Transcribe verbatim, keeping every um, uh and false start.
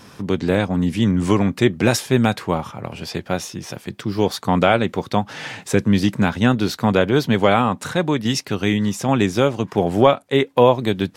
Baudelaire, on y vit une volonté blasphématoire. Alors je ne sais pas si ça fait toujours scandale, et pourtant cette musique n'a rien de scandaleuse, mais voilà un très beau disque réunissant les œuvres pour voix et orgue de